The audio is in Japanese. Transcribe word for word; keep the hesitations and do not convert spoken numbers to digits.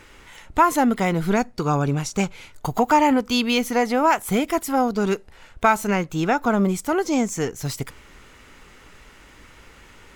パンサー向井のフラットが終わりまして、ここからの ティービーエス ラジオは生活は踊る。パーソナリティはコラムニストのジェーンス、そして